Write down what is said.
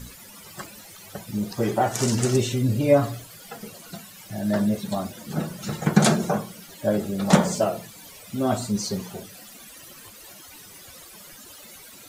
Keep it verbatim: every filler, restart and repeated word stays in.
You put it back in position here, and then this one goes in like so. Nice and simple.